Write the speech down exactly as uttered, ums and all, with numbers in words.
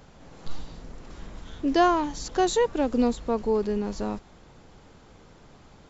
да скажи прогноз погоды на завтра